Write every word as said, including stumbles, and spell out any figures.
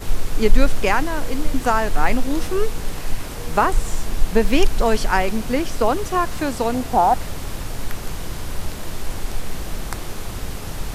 Ihr dürft gerne in den Saal reinrufen. Was bewegt euch eigentlich Sonntag für Sonntag